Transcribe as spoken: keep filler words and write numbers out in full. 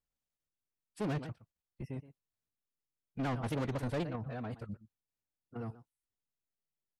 Sí, maestro. Sí, sí. No, así como tipo sensei, no, era maestro. No, no.